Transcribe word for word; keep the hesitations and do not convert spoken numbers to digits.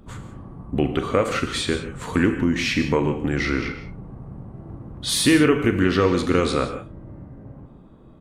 бултыхавшихся в хлюпающей болотной жиже. С севера приближалась гроза.